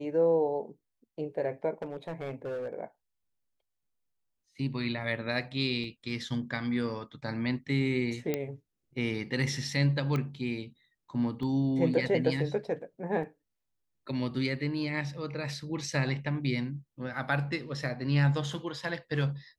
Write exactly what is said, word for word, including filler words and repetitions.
ido interactuar con mucha gente, de verdad. Sí, pues la verdad que, que es un cambio totalmente Sí, eh, trescientos sesenta porque como tú ciento ya ochenta, ciento tenías, ochenta. Ajá. como tú ya tenías otras sucursales también, o- aparte, o sea, tenías dos sucursales, pero